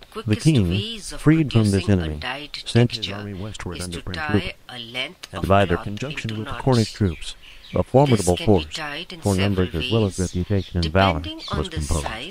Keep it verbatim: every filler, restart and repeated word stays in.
The king, freed from this enemy, sent his army westward under Prince Rupert, and by their conjunction with the Cornish troops, a formidable force, for numbers as well as reputation and valor, was composed.